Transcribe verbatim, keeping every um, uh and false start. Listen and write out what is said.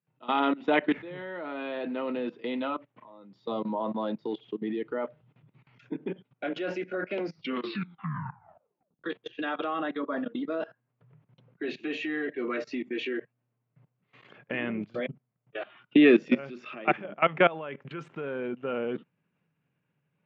I'm Zachary Dare, uh, known as A-Nub on some online social media crap. I'm Jesse Perkins. Christian Avedon, I go by Nodiva. Chris Fisher, go by Steve Fisher. And right? Yeah, he is. He's uh, just hiding. I, I've got like just the the